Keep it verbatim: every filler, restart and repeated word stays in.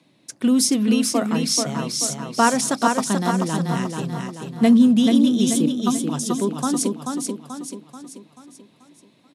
exclusively for ourselves, para sa kapakanan lang natin, nang hindi iniisip ang possible consequences.